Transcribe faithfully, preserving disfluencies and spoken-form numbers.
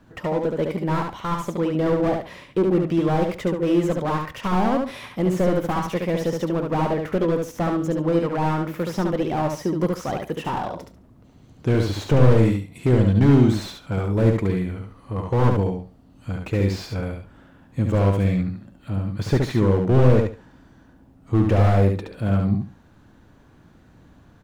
told that they could not possibly know what it would be like to raise a black child, and so the foster care system would rather twiddle its thumbs and wait around for somebody else who looks like the child. There's a story here in the news uh, lately, a, a horrible uh, case uh, involving um, a six-year-old boy who died um,